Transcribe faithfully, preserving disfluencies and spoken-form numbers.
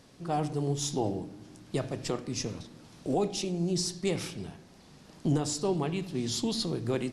каждому слову, я подчеркиваю еще раз, очень неспешно. На сто молитвы Иисусовой говорит